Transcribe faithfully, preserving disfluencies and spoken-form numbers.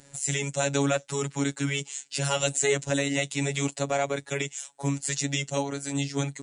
سلیم په دولت تور پورې کوي چې هغه څه یې په لیلیه کې نه دي ورته برابر کړي، کوم څه چې دوی په ورځني ژوند کې